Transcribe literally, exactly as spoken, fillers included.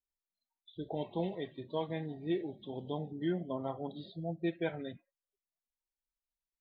Ce canton était organisé autour d'Anglure dans l'arrondissement d'Épernay.